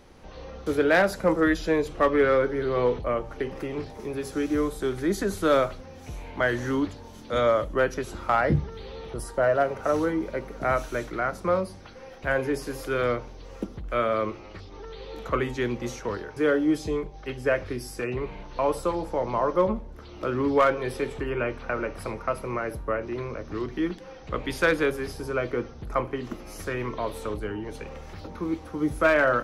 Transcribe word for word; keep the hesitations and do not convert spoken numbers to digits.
So the last comparison is probably a little bit uh, clicked in in this video. So this is uh, my Rode uh, Retris High, the Skyline colorway I got like last month, and this is a uh, um, Collision Destroyer. They are using exactly same. Also for Amalgam, a Rode one essentially like have like some customized branding like Rode here. But besides that, this is like a complete same also they're using. To, to be fair,